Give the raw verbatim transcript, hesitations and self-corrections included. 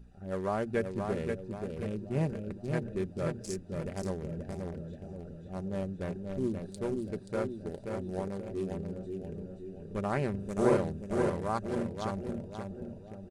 I arrived at today, and again attempted the Shadowland. And then that proved so successful on one occasion. But I am thrilled by a rocket jumping, jumping, jumping.